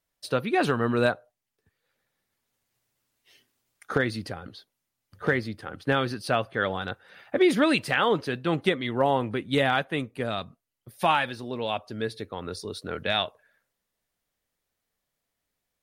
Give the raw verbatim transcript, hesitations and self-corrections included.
stuff. You guys remember that? Crazy times. Crazy times. Now he's at South Carolina. I mean, he's really talented, don't get me wrong, but yeah, I think uh, five is a little optimistic on this list, no doubt.